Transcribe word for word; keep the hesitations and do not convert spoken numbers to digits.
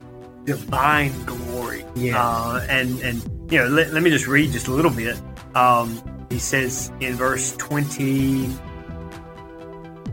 divine glory. Yeah. Uh, and, and, you know, let, let me just read just a little bit. Um, he says in verse twenty,